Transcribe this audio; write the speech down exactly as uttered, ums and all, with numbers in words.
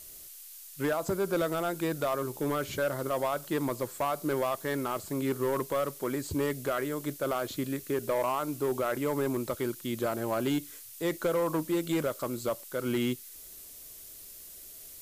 रियासत तेलंगाना के दारुल हुकूमत शहर हैदराबाद के मज़फ़्फ़ात में वाक़े नारसिंगी रोड पर पुलिस ने गाड़ियों की तलाशी के दौरान दो गाड़ियों में मुंतकिल की जाने वाली एक करोड़ रुपये की रकम जब्त कर ली।